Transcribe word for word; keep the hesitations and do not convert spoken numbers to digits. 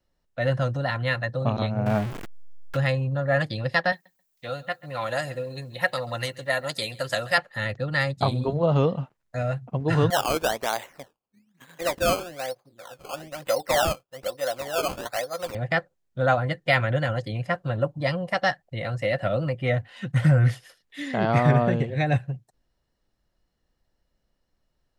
Tại thường thường tôi làm nha, tại tôi dạng À, tôi hay nó ra nói chuyện với khách á, kiểu khách ngồi đó thì tôi khách ngồi một mình thì tôi ra nói chuyện tâm sự với khách, à kiểu nay ông chị cũng ờ, hướng ờ ông cũng hướng ngoại. Ở trời trời. Cái này tôi này anh anh chủ kêu, anh chủ kêu là mấy đứa rồi phải có nói chuyện với khách, lâu lâu anh dắt ca mà đứa nào nói chuyện với khách mà lúc vắng khách á thì ông sẽ thưởng này kia. Trời Nói chuyện ơi, với khách luôn.